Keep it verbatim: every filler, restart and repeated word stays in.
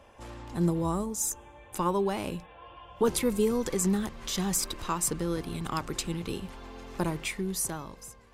and the walls fall away. What's revealed is not just possibility and opportunity, but our true selves.